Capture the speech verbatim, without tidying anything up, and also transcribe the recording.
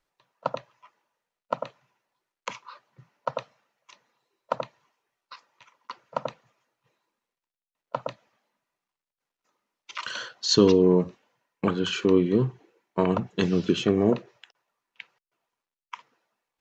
So I'll just show you on invocation mode.